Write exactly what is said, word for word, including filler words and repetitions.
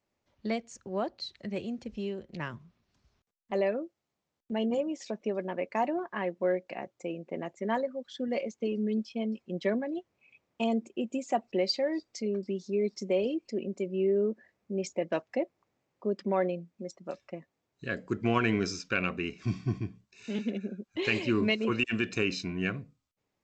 Let's watch the interview now. Hello, my name is Rocío Bernabé-Caro. I work at the Internationale Hochschule S D in München in Germany, and it is a pleasure to be here today to interview Mister Böpke. Good morning, Mister Böpke. Yeah, good morning, Missus Bernabé. Thank you Many... for the invitation. Yeah.